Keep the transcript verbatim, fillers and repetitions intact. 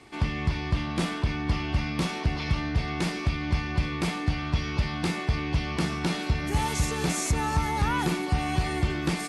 This is silence.